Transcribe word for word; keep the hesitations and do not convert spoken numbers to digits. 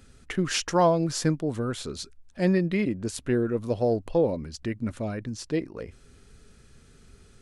Two strong, simple verses, and indeed the spirit of the whole poem is dignified and stately.